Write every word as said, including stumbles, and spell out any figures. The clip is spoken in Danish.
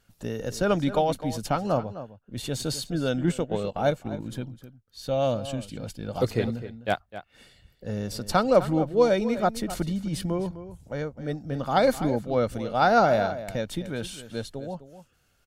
Det, at selvom de går og spiser tanglopper, hvis jeg så smider en lyserød rejeflue ud til dem, så synes de også, det er ret okay, spændende. Okay. Ja, ja. Øh, så tanglopfluer bruger jeg egentlig ikke ret tit, fordi de er små. Og jeg, men, men rejefluer bruger jeg, fordi rejer er, kan jo tit være, være store.